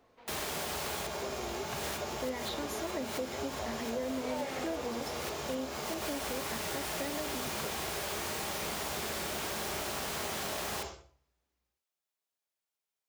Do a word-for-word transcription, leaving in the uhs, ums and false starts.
La chanson est écrite par Lionel Florence et composée par Pascal Obispo.